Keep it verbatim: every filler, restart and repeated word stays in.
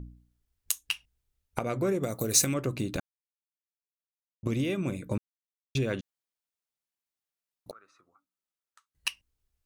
Abagole bakolese emmotoka ita buli emwe omukolesebwa.